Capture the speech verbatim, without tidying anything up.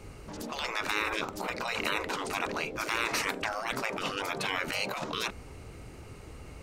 Pulling the van up quickly and comfortably. The van trapped directly behind the tow vehicle.